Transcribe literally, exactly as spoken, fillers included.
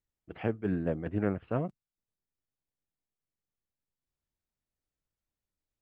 بتحب المدينة نفسها؟